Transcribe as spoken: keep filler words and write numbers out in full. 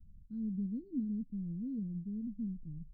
I would give any money for a real good hunter.